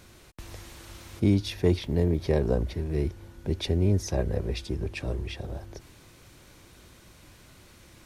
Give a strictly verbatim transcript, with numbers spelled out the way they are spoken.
هیچ فکر نمی‌کردم که وی به چنین سرنوشتی دچار می‌شود.